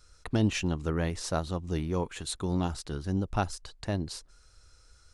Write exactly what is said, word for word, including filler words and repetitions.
mention of the race as of the Yorkshire Schoolmasters in the past tense.